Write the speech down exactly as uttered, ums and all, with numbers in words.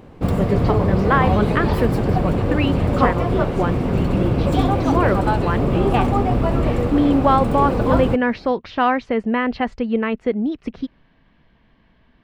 So just Tottenham live on Astro Supersport three, channel eight one three in H D tomorrow at one A M Meanwhile, boss Ole Gunnar Solskjaer says Manchester United need to keep